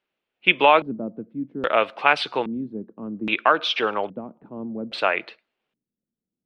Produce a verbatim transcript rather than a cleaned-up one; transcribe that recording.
He blogs about the future of classical music on the arts journal dot com website.